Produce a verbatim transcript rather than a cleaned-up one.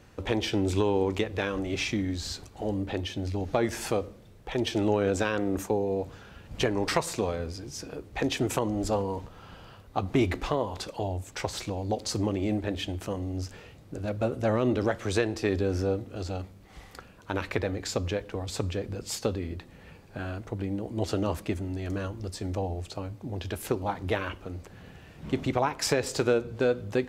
The pensions law will get down the issues on pensions law, both for pension lawyers and for general trust lawyers. It's, uh, pension funds are a big part of trust law, lots of money in pension funds. They're, they're underrepresented as, a, as a, an academic subject or a subject that's studied. Uh, probably not, not enough given the amount that's involved. So I wanted to fill that gap and give people access to the, the, the